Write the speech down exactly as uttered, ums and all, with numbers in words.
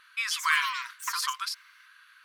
is when. So this.